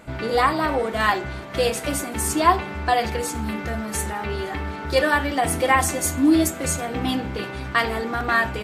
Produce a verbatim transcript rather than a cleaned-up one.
la laboral, que es esencial para el crecimiento de nuestra vida. Quiero darle las gracias muy especialmente al alma mater,